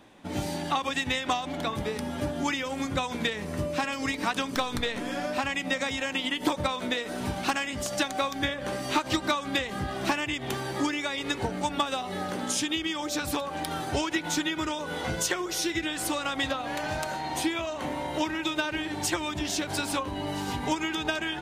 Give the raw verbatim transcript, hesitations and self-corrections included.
아버지, 내 마음 가운데, 우리 영혼 가운데, 하나님 우리 가정 가운데, 하나님 내가 일하는 일터 가운데, 하나님 직장 가운데, 학교 가운데, 하나님 우리가 있는 곳곳마다 주님이 오셔서 오직 주님으로 채우시기를 소원합니다. 주여, 오늘도 나를 채워주시옵소서. 오늘도 나를